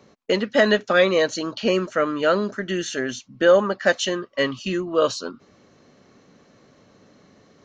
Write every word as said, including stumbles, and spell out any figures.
Independent financing came from young producers Bill McCutcheon and Hugh Wilson.